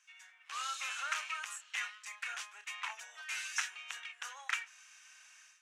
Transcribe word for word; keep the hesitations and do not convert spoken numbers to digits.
Mother Hubbard's empty cupboard, all the children know.